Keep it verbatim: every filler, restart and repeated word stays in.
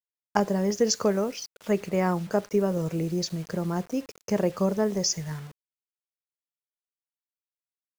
A través dels colors recreà un captivador lirisme cromàtic que recorda el de Cézanne.